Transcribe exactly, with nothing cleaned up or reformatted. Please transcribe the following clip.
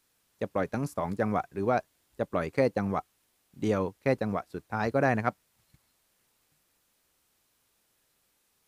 จะปล่อยทั้งสองจังหวะหรือว่าจะปล่อยแค่จังหวะเดียวแค่จังหวะสุดท้ายก็ได้นะครับ